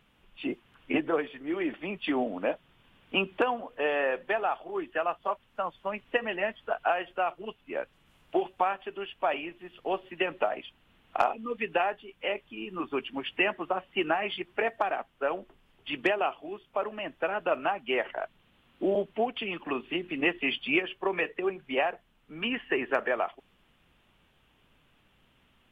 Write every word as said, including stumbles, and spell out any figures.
e dois mil e vinte e um, né? Então, é, Belarus, ela sofre sanções semelhantes às da Rússia por parte dos países ocidentais. A novidade é que, nos últimos tempos, há sinais de preparação de Belarus para uma entrada na guerra. O Putin, inclusive, nesses dias, prometeu enviar mísseis a Belarus.